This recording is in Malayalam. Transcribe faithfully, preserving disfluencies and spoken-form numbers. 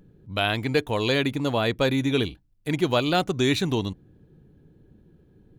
ബാങ്കിന്റെ കൊള്ളയടിക്കുന്ന വായ്പാ രീതികളിൽ എനിക്ക് വല്ലാത്ത ദേഷ്യം തോന്നുന്നു.